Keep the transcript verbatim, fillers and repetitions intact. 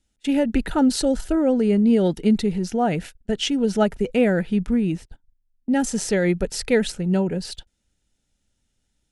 She had become so thoroughly annealed into his life that she was like the air he breathed, necessary but scarcely noticed.